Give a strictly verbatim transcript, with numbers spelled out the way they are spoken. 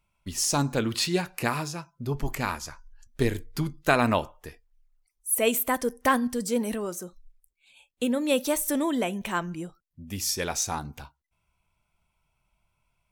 Santa Lucia casa dopo casa, per tutta la notte. Sei stato tanto generoso e non mi hai chiesto nulla in cambio, disse la santa.